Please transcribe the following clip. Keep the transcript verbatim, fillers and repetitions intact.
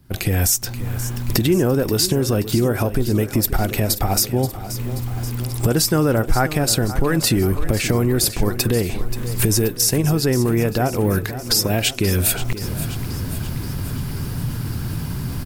Podcast. Did you know that listeners like you are helping to make these podcasts possible? Let us know that our podcasts are important to you by showing your support today. Visit stjosemaria.org slash give.